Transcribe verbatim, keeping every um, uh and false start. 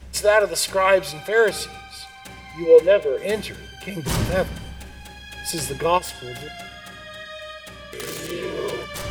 It's that of the scribes and Pharisees. You will never enter the kingdom of heaven. This is the gospel of